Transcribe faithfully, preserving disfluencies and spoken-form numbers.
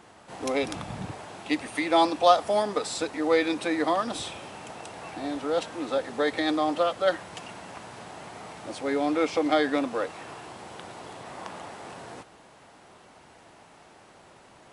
Go ahead and keep your feet on the platform, but sit your weight into your harness. Hands resting. Is that your brake hand on top there? That's what you want to do, show them how you're going to brake.